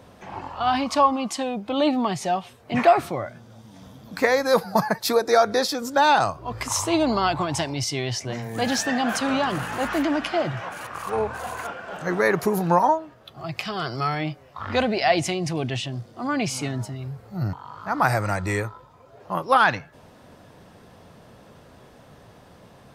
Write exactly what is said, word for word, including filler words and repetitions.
Uh, he told me to believe in myself and go for it. Okay, then why aren't you at the auditions now? Well, because Steve and Mark won't take me seriously. They just think I'm too young. They think I'm a kid. Well, are you ready to prove them wrong? Oh, I can't, Murray. You gotta be eighteen to audition. I'm only seventeen. Hmm. I might have an idea. Oh, Lonnie.